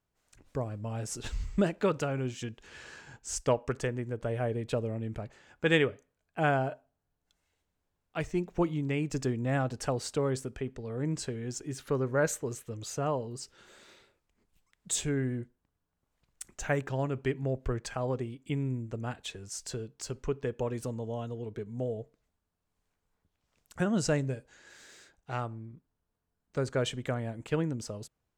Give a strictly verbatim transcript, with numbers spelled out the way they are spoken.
Brian Myers, Matt Cardona should stop pretending that they hate each other on Impact. But anyway, uh, I think what you need to do now to tell stories that people are into is, is for the wrestlers themselves to take on a bit more brutality in the matches, to to put their bodies on the line a little bit more. And I'm not saying that um, those guys should be going out and killing themselves,